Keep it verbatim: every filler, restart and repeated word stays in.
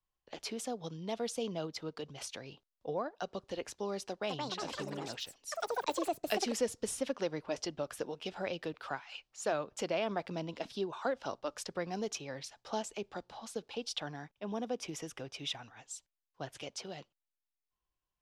Atusa will never say no to a good mystery, or a book that explores the range, the range of human emotions. Atusa, specific- Atusa specifically requested books that will give her a good cry. So today I'm recommending a few heartfelt books to bring on the tears, plus a propulsive page-turner in one of Atusa's go-to genres. Let's get to it.